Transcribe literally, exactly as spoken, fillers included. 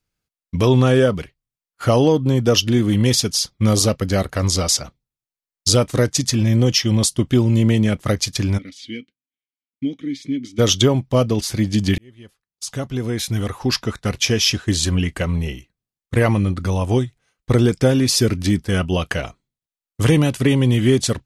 Был ноябрь, холодный дождливый месяц на западе Арканзаса. За отвратительной ночью наступил не менее отвратительный рассвет. Мокрый снег с дождем падал среди деревьев, скапливаясь на верхушках торчащих из земли камней. Прямо над головой пролетали сердитые облака. Время от времени ветер